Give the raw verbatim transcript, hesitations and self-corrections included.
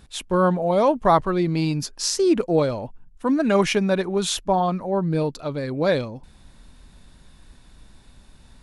Sperm oil properly means seed oil, from the notion that it was spawn or milt of a whale.